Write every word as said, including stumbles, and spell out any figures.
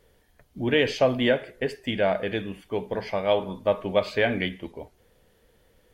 Gure esaldiak ez dira ereduzko prosa gaur datu basean gehituko.